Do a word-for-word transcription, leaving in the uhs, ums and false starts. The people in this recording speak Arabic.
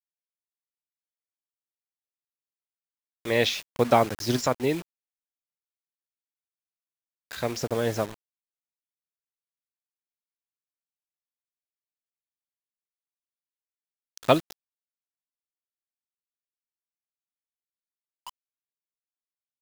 ماشي خد ده عندك زيرو تسعة اتنين خمسة تمانية سبعة. دخلت